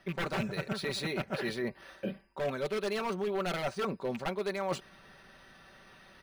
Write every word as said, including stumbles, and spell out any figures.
Importante, sí, sí, sí, sí. Con el otro teníamos muy buena relación, con Franco teníamos